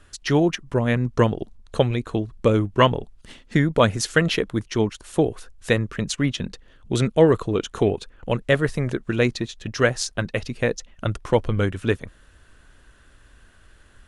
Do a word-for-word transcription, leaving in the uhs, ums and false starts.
George Brian Brummel, commonly called Beau Brummel, who, by his friendship with George the Fourth, then Prince Regent, was an oracle at court on everything that related to dress and etiquette and the proper mode of living.